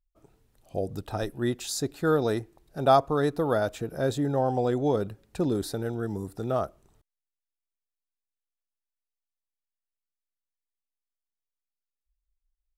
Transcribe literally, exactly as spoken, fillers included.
Hold the tight reach securely and operate the ratchet as you normally would to loosen and remove the nut.